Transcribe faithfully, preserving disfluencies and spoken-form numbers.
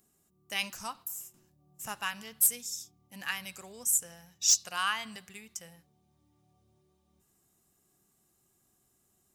Dein Kopf verwandelt sich in eine große, strahlende Blüte.